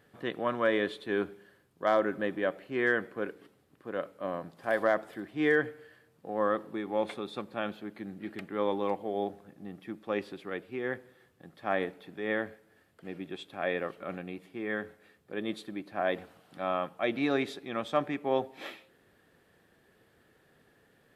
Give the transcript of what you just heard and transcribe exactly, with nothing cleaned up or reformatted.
I think one way is to route it maybe up here and put put a um, tie wrap through here, or we've also sometimes we can you can drill a little hole in, in two places right here and tie it to there. Maybe just tie it underneath here, but it needs to be tied. Uh, ideally, you know, some people